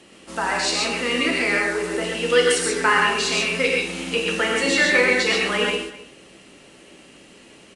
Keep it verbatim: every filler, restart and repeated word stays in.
By shampooing your hair with the Helix Refining Shampoo. It cleanses your hair gently.